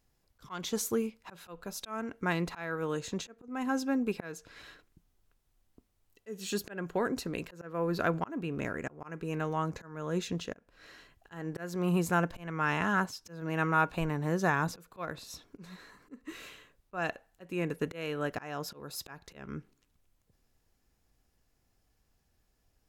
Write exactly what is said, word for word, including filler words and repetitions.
consciously have focused on my entire relationship with my husband, because it's just been important to me, because I've always, I want to be married. I want to be in a long-term relationship. And doesn't mean he's not a pain in my ass. Doesn't mean I'm not a pain in his ass, of course. But at the end of the day, like, I also respect him